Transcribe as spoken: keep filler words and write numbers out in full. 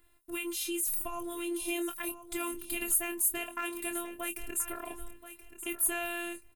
when she's following him, I don't get a sense that I'm gonna like this girl. It's a